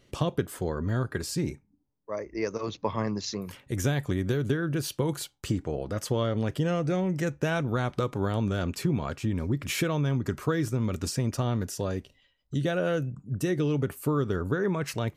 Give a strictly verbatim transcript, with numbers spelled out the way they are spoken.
puppet for America to see. Right. Yeah, those behind the scenes. Exactly. They're they're just spokespeople. That's why I'm like, you know, don't get that wrapped up around them too much. You know, we could shit on them, we could praise them, but at the same time, it's like you gotta dig a little bit further. Very much like